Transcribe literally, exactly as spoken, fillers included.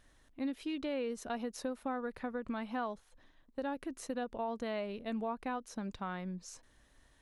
In a few days I had so far recovered my health that I could sit up all day and walk out sometimes.